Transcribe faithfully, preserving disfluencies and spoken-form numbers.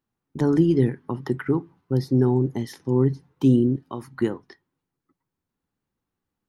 The leader of the group was known as Lord Dean of Guild.